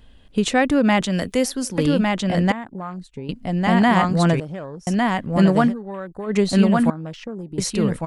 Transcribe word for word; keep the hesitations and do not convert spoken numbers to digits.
He tried to imagine that this was Lee, to imagine and that Longstreet, and that, and that one of the hills, and that one and the one who wore a gorgeous and uniform must surely be Stewart's.